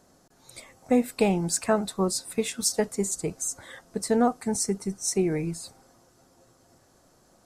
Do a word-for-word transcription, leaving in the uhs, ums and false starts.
Both games count towards official statistics but are not considered series.